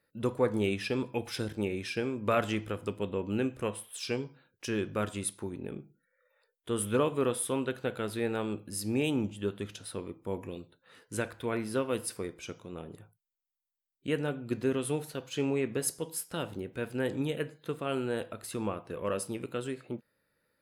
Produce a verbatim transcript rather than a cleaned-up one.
dokładniejszym, obszerniejszym, bardziej prawdopodobnym, prostszym czy bardziej spójnym, to zdrowy rozsądek nakazuje nam zmienić dotychczasowy pogląd, zaktualizować swoje przekonania. Jednak gdy rozmówca przyjmuje bezpodstawnie pewne nieedytowalne aksjomaty oraz nie wykazuje chęci